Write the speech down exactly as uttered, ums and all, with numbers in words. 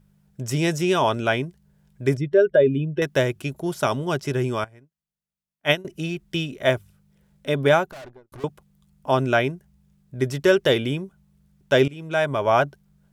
जीअं-जीअं online, digital तइलीम ते तहक़ीक़ूं साम्हूं अची रहियूं आहिनि, एन ई टी एफ ऐं ॿिया कारगर ग्रुप ऑनलाइन, डिजिटल तइलीम, तइलीम लाइ मवाद